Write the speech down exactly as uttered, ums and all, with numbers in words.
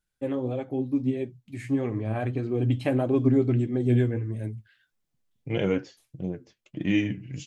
genel olarak oldu diye düşünüyorum ya. Herkes böyle bir kenarda duruyordur gibime geliyor benim yani. Evet, evet. Ee,